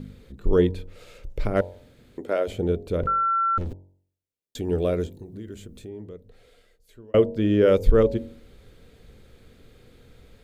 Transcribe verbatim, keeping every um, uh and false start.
great, passionate uh, senior leadership team, but throughout the uh, throughout the